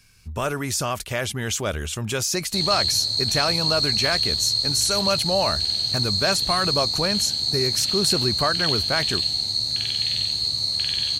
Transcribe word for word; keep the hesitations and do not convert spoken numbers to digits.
Buttery soft cashmere sweaters from just sixty bucks, Italian leather jackets, and so much more. And the best part about Quince, they exclusively partner with Factory.